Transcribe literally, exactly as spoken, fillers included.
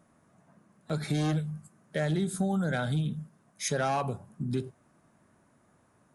ਅਖੀਰ ਟੈਲੀਫੋਨ ਰਾਹੀਂ ਸ਼ਰਾਬ ਦਿੱਤੀ